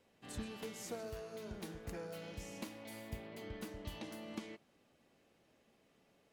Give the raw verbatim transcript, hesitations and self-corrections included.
to the circus.